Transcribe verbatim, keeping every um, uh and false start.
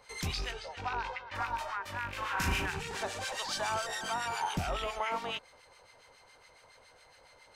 Dice el pa, estamos matando la vida. Tú sabes, pa, hablo, mami.